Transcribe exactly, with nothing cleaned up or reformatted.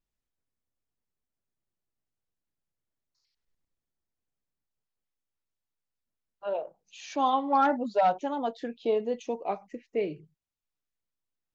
Evet. Şu an var bu zaten ama Türkiye'de çok aktif değil.